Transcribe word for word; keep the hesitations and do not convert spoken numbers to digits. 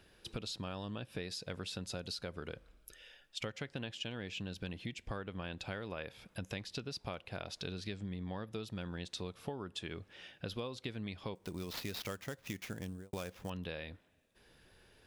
It's put a smile on my face ever since I discovered it. Star Trek The Next Generation has been a huge part of my entire life, and thanks to this podcast, it has given me more of those memories to look forward to, as well as given me hope that we will see a Star Trek future in real life one day.